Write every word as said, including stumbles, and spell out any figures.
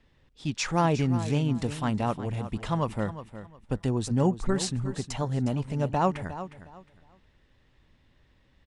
He tried in vain to find out what had become of her, but there was no person who could tell him anything about her.